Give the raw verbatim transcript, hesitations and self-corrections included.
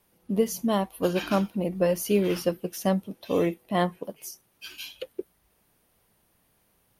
This map was accompanied by a series of exemplary pamphlets.